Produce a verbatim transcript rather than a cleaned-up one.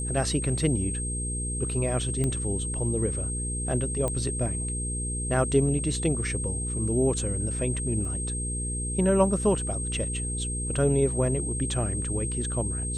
and as he continued, looking out at intervals upon the river and at the opposite bank, now dimly distinguishable from the water in the faint moonlight, he no longer thought about the Chechens, but only of when it would be time to wake his comrades.